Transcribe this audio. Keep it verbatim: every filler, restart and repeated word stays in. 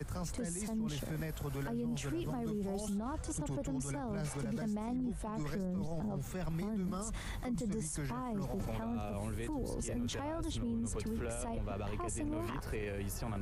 to censure. I entreat my readers not to suffer themselves to be the manufacturers of ornaments and to despise the talent of fools and childish means to excite passing wrath.